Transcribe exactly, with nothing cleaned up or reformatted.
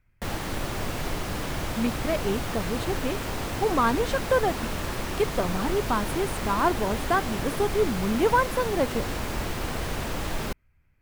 મિત્ર એક કહે છે કે હું માની શકતો નથી કે તમારી પાસે સ્ટાર વોર્સના દિવસોથી મૂલ્યવાન સંગ્રહ છે.